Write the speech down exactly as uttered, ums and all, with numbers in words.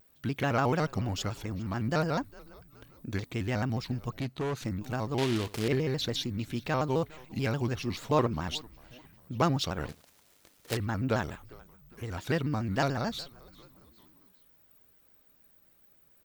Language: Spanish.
explicar ahora cómo se hace un mandala, de que ya hemos un poquito centrado lo que es el significado y algo de sus formas. Vamos a ver. El mandala. El hacer mandalas